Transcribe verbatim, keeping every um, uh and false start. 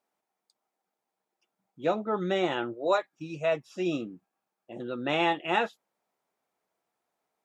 younger man what he had seen, and the man asked